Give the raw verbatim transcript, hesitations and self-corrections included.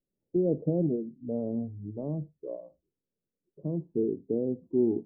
She attended the Northrop Country Day School